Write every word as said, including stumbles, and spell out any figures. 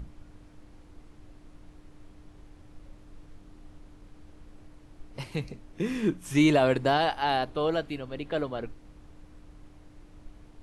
Sí, la verdad, a todo Latinoamérica lo marcó.